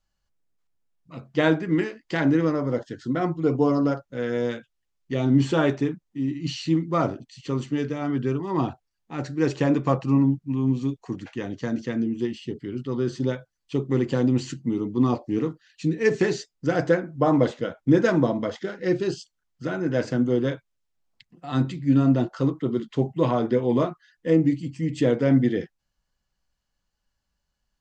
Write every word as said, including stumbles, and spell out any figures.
Bak geldin mi kendini bana bırakacaksın. Ben burada bu aralar e, yani müsaitim. E, işim var. Çalışmaya devam ediyorum ama artık biraz kendi patronluğumuzu kurduk yani. Kendi kendimize iş yapıyoruz. Dolayısıyla çok böyle kendimi sıkmıyorum, bunaltmıyorum. Şimdi Efes zaten bambaşka. Neden bambaşka? Efes zannedersen böyle antik Yunan'dan kalıp da böyle toplu halde olan en büyük iki üç yerden biri.